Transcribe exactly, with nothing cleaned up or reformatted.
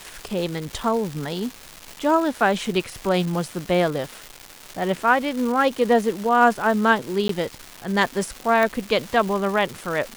came and told me, Jolliffe, I should explain, was the bailiff, that if I didn't like it as it was, I might leave it, and that the squire could get double the rent for it.